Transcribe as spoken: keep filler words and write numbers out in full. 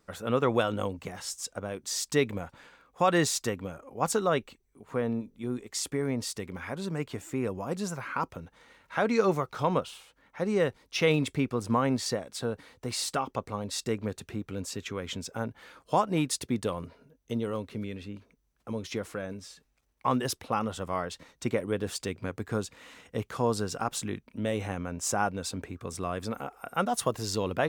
and other well-known guests about stigma. What is stigma? What's it like when you experience stigma? How does it make you feel? Why does it happen? How do you overcome it? How do you change people's mindset so they stop applying stigma to people in situations? And what needs to be done in your own community, amongst your friends, on this planet of ours, to get rid of stigma, because it causes absolute mayhem and sadness in people's lives. And, and that's what this is all about